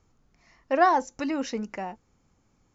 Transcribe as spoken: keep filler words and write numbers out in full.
раз плюшенька